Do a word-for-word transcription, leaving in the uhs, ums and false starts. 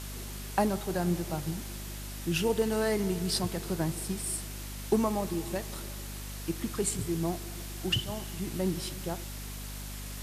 à Notre-Dame de Paris, le jour de Noël mille huit cent quatre-vingt-six, au moment des vêpres, et plus précisément au chant du Magnificat.